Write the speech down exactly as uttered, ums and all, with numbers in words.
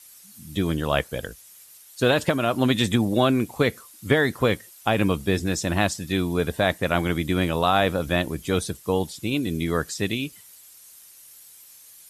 doing your life better. So that's coming up. Let me just do one quick, very quick item of business, and it has to do with the fact that I'm going to be doing a live event with Joseph Goldstein in New York City